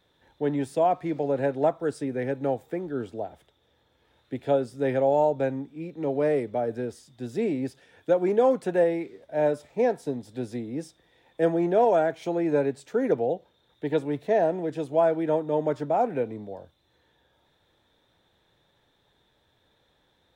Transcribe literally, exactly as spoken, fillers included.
When you saw people that had leprosy, they had no fingers left because they had all been eaten away by this disease that we know today as Hansen's disease. And we know actually that it's treatable because we can, which is why we don't know much about it anymore.